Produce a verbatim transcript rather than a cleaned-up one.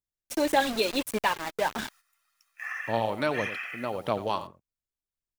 秋香也一起打麻将。哦，那我那我倒忘了。